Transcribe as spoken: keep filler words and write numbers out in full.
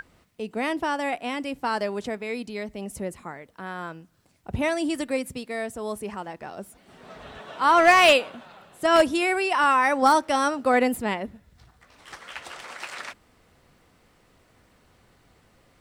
a grandfather and a father, which are very dear things to his heart. Um, apparently he's a great speaker, so we'll see how that goes. All right, so here we are. Welcome, Gordon Smith.